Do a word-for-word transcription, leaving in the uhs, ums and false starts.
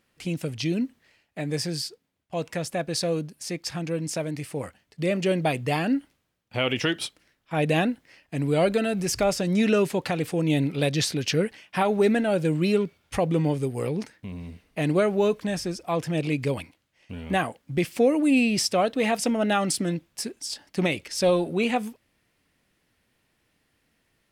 eighteenth of June, and this is podcast episode six hundred seventy-four. Today I'm joined by Dan. Howdy, troops. Hi, Dan. And we are going to discuss a new law for Californian legislature, how women are the real problem of the world, mm. and where wokeness is ultimately going. Yeah. Now, before we start, we have some announcements to make. So we have